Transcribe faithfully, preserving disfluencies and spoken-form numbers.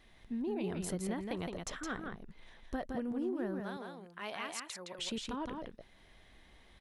Miriam said nothing at the time, but when we were alone, I asked her what she thought of it.